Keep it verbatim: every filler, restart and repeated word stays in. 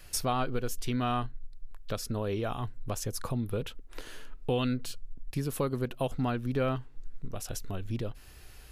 zwar über das Thema das neue Jahr, was jetzt kommen wird. Und diese Folge wird auch mal wieder, was heißt mal wieder?